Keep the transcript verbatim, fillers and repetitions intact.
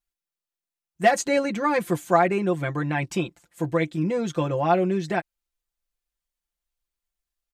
That's Daily Drive for Friday, November nineteenth. For breaking news, go to auto news dot com.